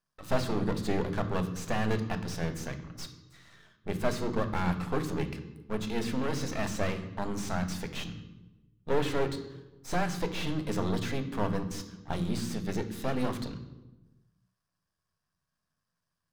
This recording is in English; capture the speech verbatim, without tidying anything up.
First of all, we've got to do a couple of standard episode segments. We've first of all got our quote of the week, which is from Lewis's essay on science fiction. Lewis wrote, "Science fiction is a literary province I used to visit fairly often.